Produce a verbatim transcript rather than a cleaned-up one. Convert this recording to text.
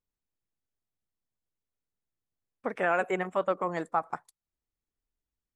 Porque ahora tienen foto con el Papa.